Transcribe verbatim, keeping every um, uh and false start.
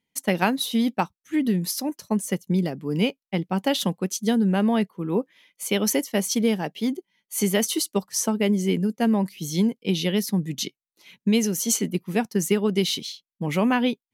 Instagram, suivie par plus de cent trente-sept mille abonnés, elle partage son quotidien de maman écolo, ses recettes faciles et rapides, ses astuces pour s'organiser notamment en cuisine et gérer son budget, mais aussi ses découvertes zéro déchet. Bonjour Marie.